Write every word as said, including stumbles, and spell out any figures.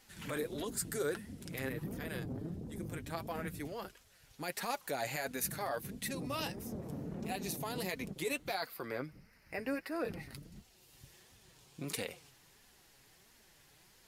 but it looks good, and it kind of, you can put a top on it if you want. My top guy had this car for two months, and I just finally had to get it back from him and do it to it. Okay.